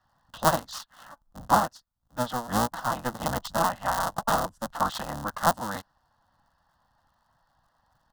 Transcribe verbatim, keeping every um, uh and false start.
place. But there's a real kind of image that I have of the person in recovery